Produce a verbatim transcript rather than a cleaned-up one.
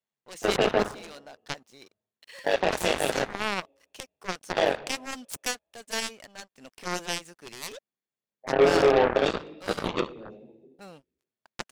教えてほしいような感じ。まあ、先生も結構そのポケモン使った材、なんていうの、教材作りとか、うん、うん。